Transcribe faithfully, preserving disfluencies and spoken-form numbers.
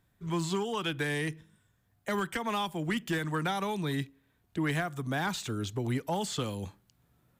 Missoula today, and we're coming off a weekend where not only do we have the Masters, but we also